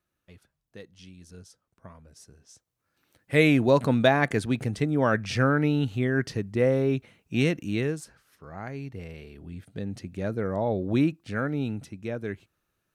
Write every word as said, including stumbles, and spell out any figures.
that Jesus promises. Hey, welcome back as we continue our journey here today. It is Friday. We've been together all week, journeying together